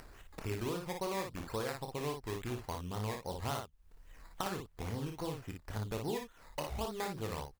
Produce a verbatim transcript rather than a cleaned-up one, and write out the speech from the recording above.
খেলুৱৈসকলৰ বিষয়াসকলৰ প্ৰতি সন্মানৰ অভাৱ আৰু তেওঁলোকৰ সিদ্ধান্তবোৰ অসন্মানজনক।